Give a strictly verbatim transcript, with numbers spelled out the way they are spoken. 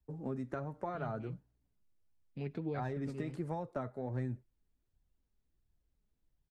onde tava parado. Uhum. Muito boa. Aí essa eles também. Têm que voltar correndo